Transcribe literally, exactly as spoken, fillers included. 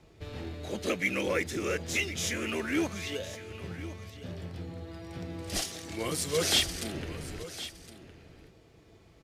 こたびの相手は人衆の呂布じゃ。まずは吉報。